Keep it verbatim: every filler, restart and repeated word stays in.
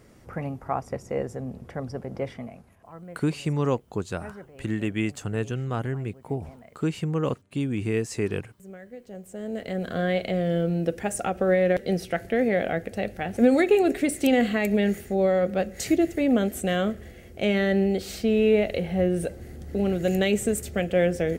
그 힘을 얻고자 빌립이 전해준 말을 믿고 그 힘을 얻기 위해 세례를. Margaret Jensen and I am the press operator instructor here at Archetype Press. I've been working with Christina Hagman for about two to three months now, and she has one of the nicest printers or